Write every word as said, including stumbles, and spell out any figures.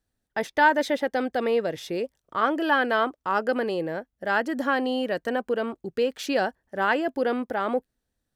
अष्टादशशतं तमे वर्षे आङ्ग्लानाम् आगमनेन राजधानी रतनपुरम् उपेक्ष्य रायपुरं प्रामुख्यम्